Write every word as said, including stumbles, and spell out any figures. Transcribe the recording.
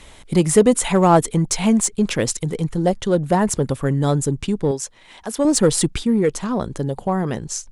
It exhibits Herod's intense interest in the intellectual advancement of her nuns and pupils, as well as her superior talent and acquirements.